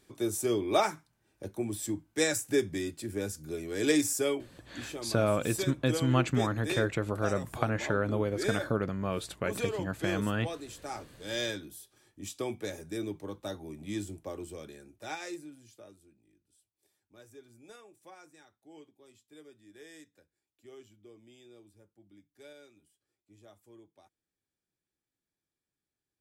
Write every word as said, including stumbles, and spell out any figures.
aconteceu lá é como se o P S D B tivesse ganho a eleição. So it's it's much more in her character for her to punish her in the way that's going to hurt her the most by taking her family. Podem estar velhos, estão perdendo o protagonismo para os orientais e os Estados Unidos. Mas eles não fazem acordo com a extrema-direita, que hoje domina os republicanos, que já foram